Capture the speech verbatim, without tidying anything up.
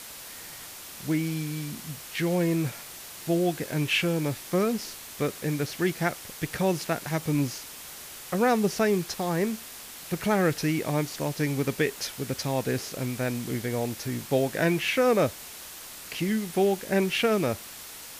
We join Vorg and Sherna first, but in this recap, because that happens around the same time, for clarity, I'm starting with a bit with the TARDIS and then moving on to Vorg and Sherna. Cue Vorg and Sherna.